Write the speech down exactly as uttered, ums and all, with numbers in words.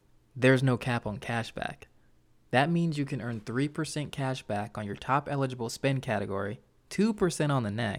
There's no cap on cashback. That means you can earn three percent cash back on your top eligible spend category, two percent on the next,